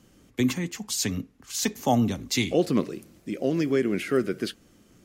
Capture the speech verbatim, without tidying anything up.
並且促成釋放人質。Ultimately, the only way to ensure that this